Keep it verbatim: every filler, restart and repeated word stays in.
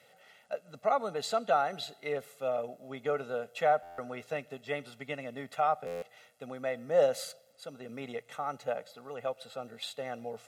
Uh, the problem is sometimes if uh, we go to the chapter and we think that James is beginning a new topic, then we may miss some of the immediate context that really helps us understand more